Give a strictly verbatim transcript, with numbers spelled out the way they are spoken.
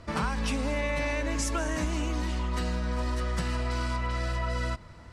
I can't explain.